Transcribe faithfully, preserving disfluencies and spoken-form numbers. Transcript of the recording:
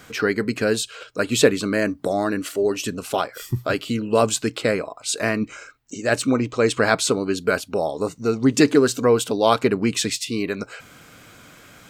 Traeger because, like you said, he's a man born and forged in the fire. Like, he loves the chaos. And that's when he plays perhaps some of his best ball. The, the ridiculous throws to Lockett in week sixteen and the